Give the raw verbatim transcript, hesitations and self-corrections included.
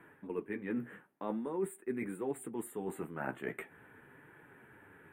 humble opinion, our most inexhaustible source of magic.